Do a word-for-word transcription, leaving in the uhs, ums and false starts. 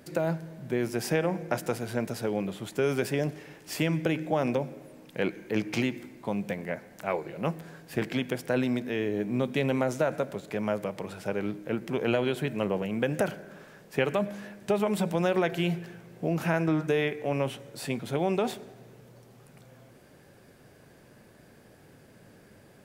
Está desde cero hasta sesenta segundos. Ustedes deciden siempre y cuando el, el clip contenga audio, ¿no? Si el clip está eh, no tiene más data, pues ¿qué más va a procesar el, el, el audio suite? No lo va a inventar, ¿cierto? Entonces vamos a ponerle aquí un handle de unos cinco segundos.